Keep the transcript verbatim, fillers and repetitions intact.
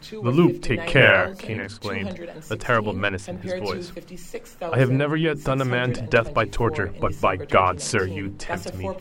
The loop, take care, Kane exclaimed, a terrible menace in his voice. I have never yet done a man to death by torture, but by God, sir, you tempt me.